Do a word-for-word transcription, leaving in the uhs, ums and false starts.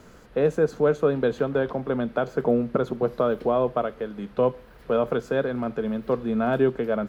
Ese esfuerzo de inversión debe complementarse con un presupuesto adecuado para que el D I T O P pueda ofrecer el mantenimiento ordinario que garantice